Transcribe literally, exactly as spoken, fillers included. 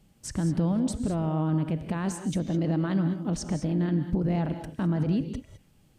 els cantons, però en aquest cas jo també demano als que tenen poder a Madrid